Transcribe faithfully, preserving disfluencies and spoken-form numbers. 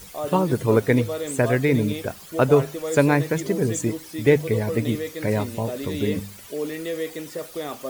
ꯐꯥꯜꯗ ꯊꯣꯛꯂꯛꯀꯅꯤ ꯁꯦꯇꯔꯗꯦ ꯅꯨꯃꯤꯠꯇ ꯑꯗꯣ ꯁꯉꯥꯏ ꯐꯦꯁꯇꯤꯚꯦꯜ ꯑꯁꯤ ꯗꯦꯠ ꯀꯌꯥꯗꯒꯤ ꯀꯌꯥ ꯐꯥꯎ ꯇꯧꯗꯣꯏꯅꯣ? ऑल इंडिया वैकेंसी आपको यहाँ पर